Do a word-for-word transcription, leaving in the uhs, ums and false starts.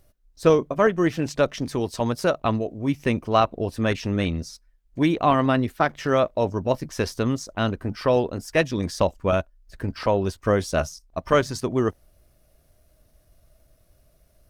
So a very brief introduction to Automata and what we think lab automation means. We are a manufacturer of robotic systems and a control and scheduling software to control this process, a process that we're